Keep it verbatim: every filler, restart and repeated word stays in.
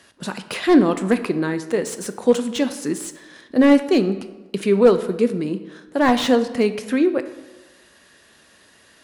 But I cannot recognize this as a court of justice, and I think, if you will forgive me, that I shall take three wi-